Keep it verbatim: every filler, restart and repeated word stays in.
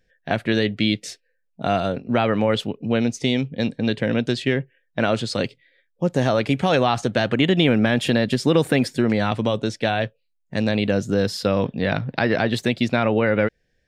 after they'd beat uh, Robert Moore's w- women's team in, in the tournament this year. And I was just like, what the hell? Like, he probably lost a bet, but he didn't even mention it. Just little things threw me off about this guy. And then he does this. So, yeah, I, I just think he's not aware of everything.